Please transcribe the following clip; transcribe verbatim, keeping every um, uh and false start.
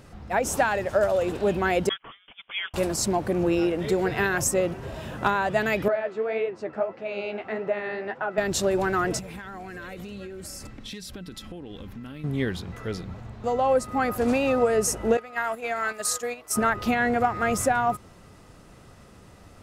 I started early with my addiction and smoking weed and doing acid. Uh, then I graduated to cocaine and then eventually went on to heroin I V use. She has spent a total of nine years in prison. The lowest point for me was living out here on the streets, not caring about myself.